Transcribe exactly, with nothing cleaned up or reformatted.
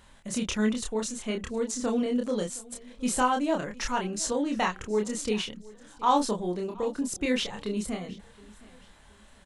As he turned his horse's head towards his own end of the lists, he saw the other trotting slowly back towards his station, also holding a broken spear shaft in his hand.